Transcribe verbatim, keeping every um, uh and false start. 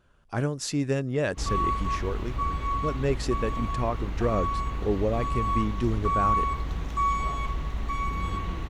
"I don't see then yet," said Icky shortly. "What makes it that you talk of drugs, or what I can be doing about it?"